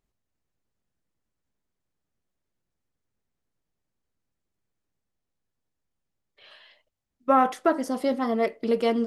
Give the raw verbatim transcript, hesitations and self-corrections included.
Boah, Tupac ist auf jeden Fall eine Legende.